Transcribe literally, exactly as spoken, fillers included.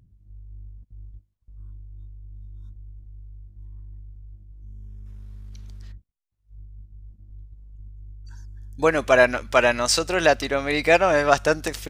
Bueno, para, no- para nosotros latinoamericanos es bastante